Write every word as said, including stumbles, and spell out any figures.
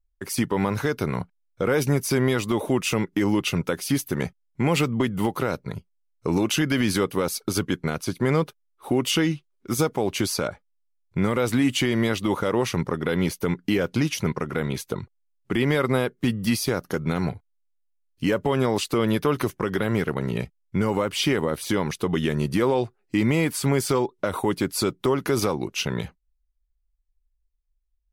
Такси по Манхэттену, разница между худшим и лучшим таксистами может быть двукратной. Лучший довезет вас за пятнадцать минут, худший — за полчаса. Но различие между хорошим программистом и отличным программистом примерно пятьдесят к одному. Я понял, что не только в программировании, но вообще во всем, что бы я ни делал, имеет смысл охотиться только за лучшими.